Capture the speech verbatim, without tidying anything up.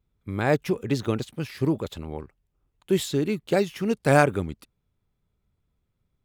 Match چُھ أڈِس گٲنٛٹس منٛز شروع گژھن وول۔ تُہۍ سٲری کیٛازِ چھِو نہٕ تیار گٲمٕتۍ؟